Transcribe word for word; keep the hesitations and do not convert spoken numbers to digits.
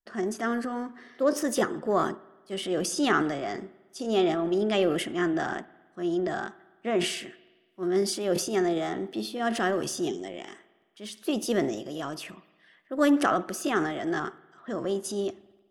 团契当中多次讲过，就是有信仰的人、青年人，我们应该有什么样的婚姻的认识。我们是有信仰的人，必须要找有信仰的人，这是最基本的一个要求。如果你找了不信仰的人呢，会有危机。